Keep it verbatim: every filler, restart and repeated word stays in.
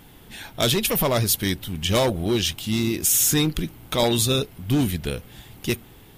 A gente vai falar a respeito de algo hoje que sempre causa dúvida, que é